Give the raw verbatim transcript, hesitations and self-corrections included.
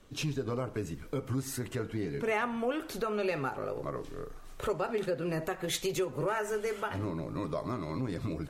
cinci de dolari pe zi, plus cheltuiele. Prea mult, domnule Marlowe. Mă rog... Probabil că dumneata câștigi o groază de bani. Nu, nu, nu, doamnă, nu, nu e mult.